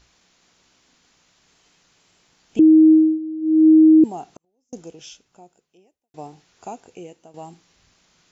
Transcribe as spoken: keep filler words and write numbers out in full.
Розыгрыш как этого, как этого.